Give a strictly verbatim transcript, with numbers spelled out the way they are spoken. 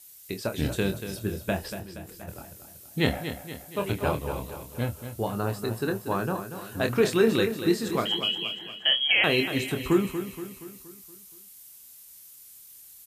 it's actually yeah. turned to be the best. Yeah, yeah, yeah. Probably can't go. Yeah. What a nice thing to do. Why not? Uh, Chris Lindley, this is quite. Is to prove